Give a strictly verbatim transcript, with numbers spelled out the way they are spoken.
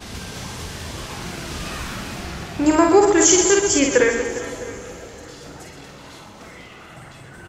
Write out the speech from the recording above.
Не могу включить субтитры.